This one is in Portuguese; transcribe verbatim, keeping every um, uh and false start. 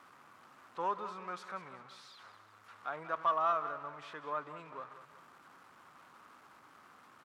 todos os meus caminhos. Ainda a palavra não me chegou à língua,